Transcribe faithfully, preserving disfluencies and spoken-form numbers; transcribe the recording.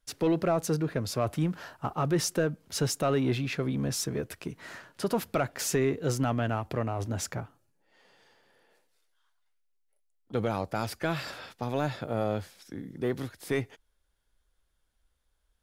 spolupráce s Duchem svatým a abyste se stali Ježíšovými svědky. Co to v praxi znamená pro nás dneska? Dobrá otázka, Pavle. Nejprve chci